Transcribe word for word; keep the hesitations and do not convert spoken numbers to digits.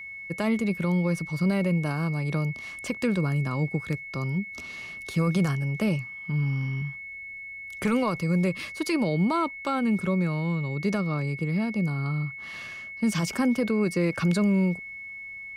딸들이 그런 거에서 벗어나야 된다 막 이런 책들도 많이 나오고 그랬던 기억이 나는데 음, 그런 것 같아요. 근데 솔직히 뭐 엄마 아빠는 그러면 어디다가 얘기를 해야 되나. 자식한테도 이제 감정